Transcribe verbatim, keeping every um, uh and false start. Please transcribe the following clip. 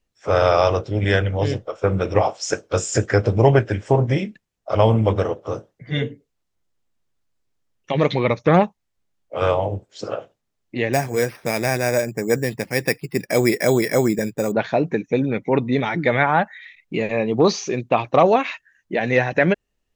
فعلى طول يعني معظم مم. الافلام بنروحها في السينما، بس كتجربه الفور دي انا عمري ما جربتها. مم. عمرك ما جربتها؟ آه، عمري بصراحه. يا لهوي يا اسطى، لا لا لا، انت بجد انت فايتك كتير قوي قوي قوي. ده انت لو دخلت الفيلم فور دي مع الجماعه، يعني بص انت هتروح، يعني هتعمل